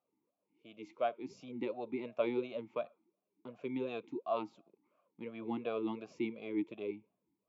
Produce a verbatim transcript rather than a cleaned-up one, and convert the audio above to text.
He described a scene that will be entirely unfa- unfamiliar to us when we wander along the same area today.